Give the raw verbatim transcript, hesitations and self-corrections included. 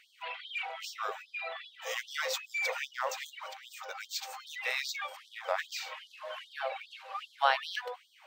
So, hey, you guys will be going out with me for the next forty days and forty nights. Why not?